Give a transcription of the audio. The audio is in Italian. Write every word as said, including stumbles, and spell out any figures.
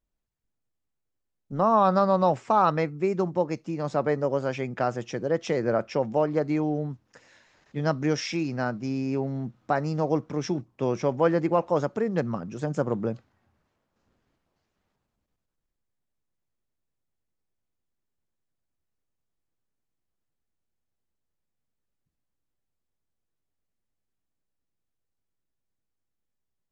No, no, no, no, fame, vedo un pochettino sapendo cosa c'è in casa, eccetera, eccetera. C'ho voglia di un, di una brioscina, di un panino col prosciutto, c'ho voglia di qualcosa, prendo e mangio senza problemi.